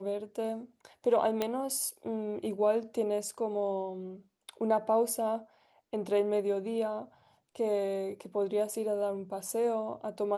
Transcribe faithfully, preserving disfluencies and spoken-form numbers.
verte, pero al menos mm, igual tienes como mm, una pausa entre el mediodía que, que podrías ir a dar un paseo, a tomar